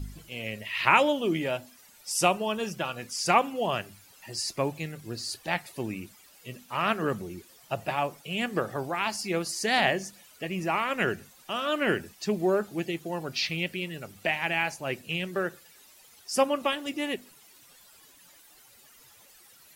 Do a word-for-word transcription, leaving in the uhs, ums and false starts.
And hallelujah, someone has done it. Someone has spoken respectfully and honorably about Amber. Horacio says that he's honored, honored to work with a former champion and a badass like Amber. Someone finally did it.